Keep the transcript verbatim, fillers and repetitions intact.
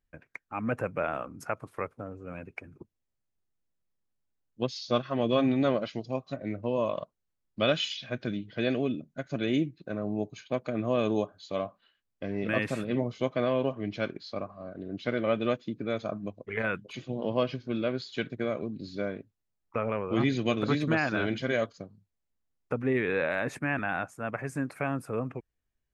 عامة بقى من ساعة ما اتفرجت على الزمالك يعني. بص الصراحة موضوع إن أنا مبقاش متوقع إن هو، بلاش الحتة دي، خلينا نقول أكتر لعيب أنا ما كنتش متوقع إن هو يروح الصراحة. يعني أكتر ماشي. لعيب ما كنتش متوقع إن هو يروح بن شرقي الصراحة. يعني بن شرقي لغاية دلوقتي كده ساعات بف- بجد بشوفه وهو شوف لابس تيشيرت كده أقول إزاي. استغرب ده. وزيزو برضه، طب زيزو بس اشمعنى؟ بن شرقي أكتر. طب ليه اشمعنى؟ اصل انا بحس ان انتوا فعلا صدمتوا